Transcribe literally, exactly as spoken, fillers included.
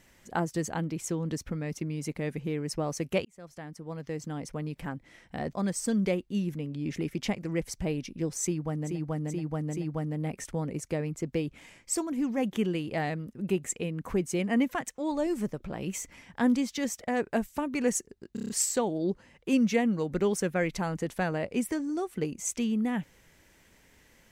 as does Andy Saunders promoting music over here as well. So get yourselves down to one of those nights when you can. Uh, on a Sunday evening, usually. If you check the Riffs page, you'll see when the see when the see when the see when the next one is going to be. Someone who regularly um, gigs in Quids Inn, and in fact all over the place, and is just a, a fabulous soul in general, but also very talented fella, is the lovely Steve Nash.